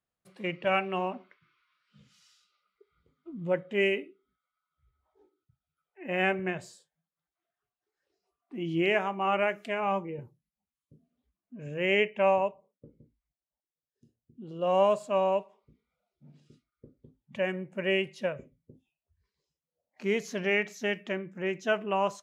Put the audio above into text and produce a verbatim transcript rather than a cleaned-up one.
Theta naught बटे M S, तो ये हमारा क्या हो गया, rate of loss of temperature. किस रेट से टेम्परेचर लॉस